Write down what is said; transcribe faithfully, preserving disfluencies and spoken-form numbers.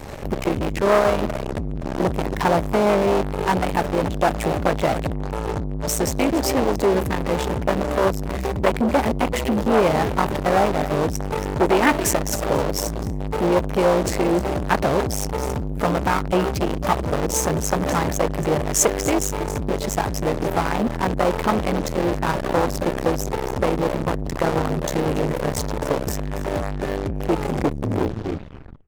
the two D drawing, looking at colour theory, and they have the introductory project. So students who will do the foundation diploma course, they can get an extra year after their A-levels with the access course. We appeal to adults from about eighty upwards, and sometimes they can be in their sixties, which is absolutely fine, and they come into our course because they would want to go on to a university course. We can